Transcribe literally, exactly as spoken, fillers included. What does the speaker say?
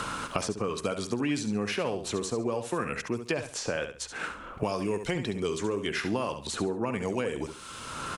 I suppose that is the reason your shelves are so well furnished with death's heads, while you're painting those roguish loves who are running away with...